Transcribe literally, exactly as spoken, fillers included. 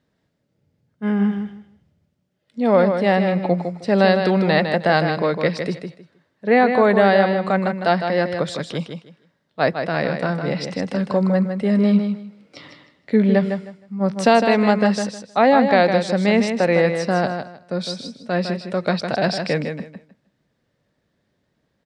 Mm. Joo, että jää niinku sellainen tunne, että täällä niinku oikeasti reagoidaan ja mun kannattaa ehkä jatkossakin laittaa jotain viestiä tai kommenttia. Niin. Kyllä, mutta sä oot Emma tässä ajankäytössä mestari, että sä tuossa taisit tokasta äsken